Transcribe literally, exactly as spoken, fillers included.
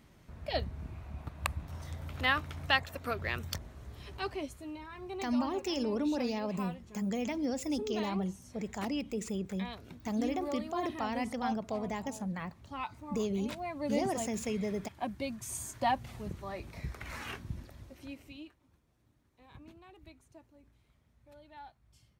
Good. Now, back to the program. Okay, so now I'm going to தம் வாழ்க்கையில் ஒரு முறையாவது தங்களிடம் யோசனை கேளாமல் ஒரு காரியத்தை செய்து தங்களிடம் பிற்பாடு பாராட்டு வாங்க போவதாக சொன்னார். தேவி இளவரசர் செய்தது a big step with like a few feet. I mean, not a big step, like really about